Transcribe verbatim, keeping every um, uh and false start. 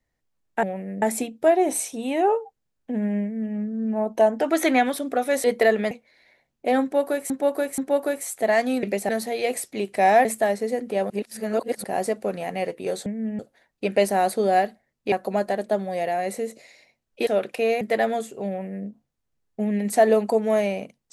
Un- así parecido, mm, no tanto, pues teníamos un profesor, literalmente, era un poco, ex- un poco, ex- un poco extraño y empezamos ahí a explicar, esta vez se sentía muy que cada se ponía nervioso mm, y empezaba a sudar y a como a tartamudear a veces, y porque éramos un, un salón como de